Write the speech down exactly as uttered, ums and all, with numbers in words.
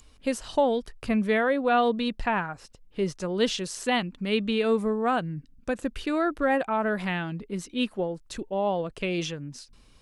His holt can very well be passed, his delicious scent may be overrun, but the purebred Otterhound is equal to all occasions.